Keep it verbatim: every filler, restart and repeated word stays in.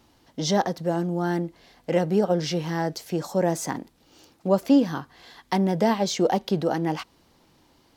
جاءت بعنوان ربيع الجهاد في خراسان، وفيها أن داعش يؤكد أن